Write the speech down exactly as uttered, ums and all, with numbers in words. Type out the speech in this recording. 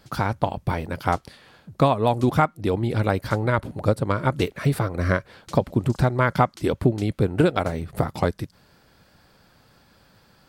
ค้าต่อไปนะครับก็ลองดูครับเดี๋ยวมีอะไรครั้งหน้าผมก็จะมาอัปเดตให้ฟังนะฮะขอบคุณทุกท่านมากครับเดี๋ยวพรุ่งนี้เป็นเรื่องอะไรฝากคอยติด